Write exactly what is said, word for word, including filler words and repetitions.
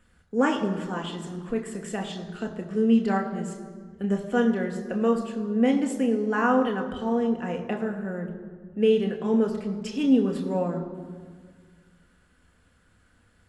Lightning flashes in quick succession cut the gloomy darkness, and the thunders, the most tremendously loud and appalling I ever heard, made an almost continuous roar.